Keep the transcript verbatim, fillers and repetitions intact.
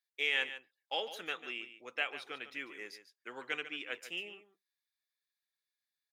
And ultimately, what that was going to do is there were going to be a team